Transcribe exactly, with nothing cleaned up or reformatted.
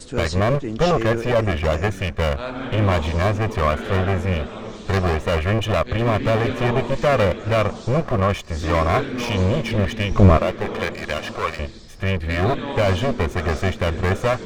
Beckman, până că ți-a deja găsită. Imaginează-ți o astfel de zi. Trebuie să ajungi la prima ta lecție de chitară, dar nu cunoști zona și nici nu știi cum arată clădirea școlii. Street View te ajută să găsești adresa